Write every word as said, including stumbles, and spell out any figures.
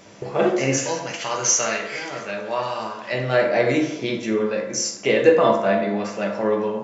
And What? it's all my father's side then I was like !wah! and like I really hate Jurong like it's okay at that point of time it was like horrible